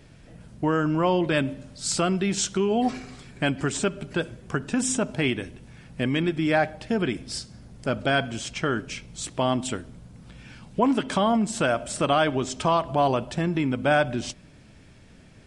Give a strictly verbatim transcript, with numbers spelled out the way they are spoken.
were enrolled in Sunday school and participated in many of the activities that Baptist Church sponsored. One of the concepts that I was taught while attending the Baptist